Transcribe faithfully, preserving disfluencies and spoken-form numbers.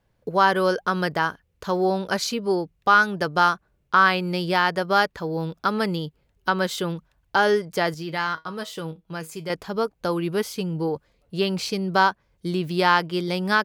ꯋꯥꯔꯣꯜ ꯑꯃꯗ ꯊꯧꯑꯣꯡ ꯑꯁꯤꯕꯨ ꯄꯥꯡꯗꯕ ꯑꯥꯏꯟꯅ ꯌꯥꯗꯕ ꯊꯧꯑꯣꯡ ꯑꯃꯅꯤ ꯑꯃꯁꯨꯡ ꯑꯜ ꯖꯖꯤꯔꯥ ꯑꯃꯁꯨꯡ ꯃꯁꯤꯗ ꯊꯕꯛ ꯇꯧꯔꯤꯕꯁꯤꯡꯕꯨ ꯌꯦꯡꯁꯤꯟꯕ ꯂꯤꯕ꯭ꯌꯥꯒꯤ ꯂꯩꯉꯥꯛ